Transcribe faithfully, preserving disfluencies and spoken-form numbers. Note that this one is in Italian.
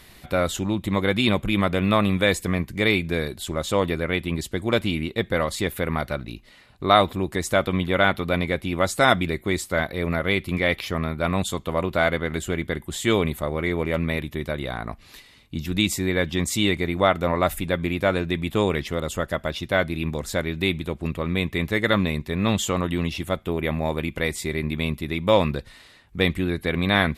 sull'ultimo gradino prima del non investment grade, sulla soglia dei rating speculativi, e però si è fermata lì. L'outlook è stato migliorato da negativo a stabile. Questa è una rating action da non sottovalutare per le sue ripercussioni favorevoli al merito italiano. I giudizi delle agenzie che riguardano l'affidabilità del debitore, cioè la sua capacità di rimborsare il debito puntualmente e integralmente, non sono gli unici fattori a muovere i prezzi e i rendimenti dei bond. Ben più determinante